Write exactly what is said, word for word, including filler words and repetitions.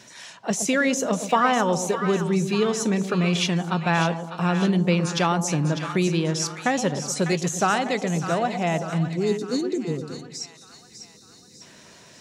a series of files that would reveal some information about uh, Lyndon Baines Johnson, the previous president. So they decide they're going to go ahead and dig into buildings.